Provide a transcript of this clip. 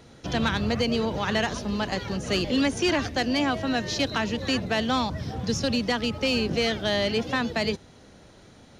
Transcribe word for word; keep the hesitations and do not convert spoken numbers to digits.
المجتمع المدني وعلى رأسهم المرأة التونسية. المسيرة اخترناها وفما باش يقع جوتي بالون دو سوليداريتي فيغ لي فام باليستينيان.